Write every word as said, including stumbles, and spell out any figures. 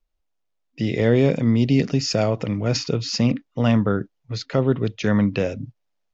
The area immediately south and west of Saint Lambert was covered with German dead.